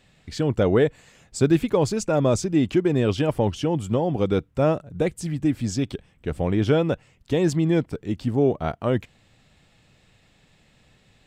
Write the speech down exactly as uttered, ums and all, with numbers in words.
Ici, en Outaouais. Ce défi consiste à amasser des cubes énergie en fonction du nombre de temps d'activité physique que font les jeunes. quinze minutes équivaut à un cube.